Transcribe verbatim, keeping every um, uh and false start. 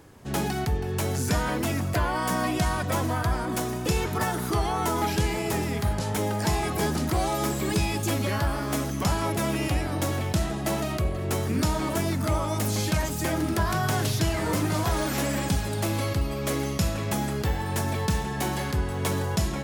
Заметая дома и прохожих, этот год мне тебя подарил. Новый год счастье наше умножит.